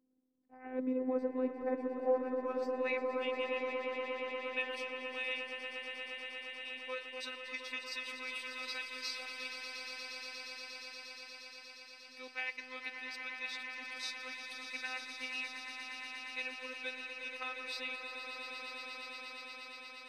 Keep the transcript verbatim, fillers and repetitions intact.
I mean, it wasn't like that before. It was laboring in it. There's no way. It was a pitched situation. It was like something. Go back and look at this, but this was like looking at me. And it would have been the conversation.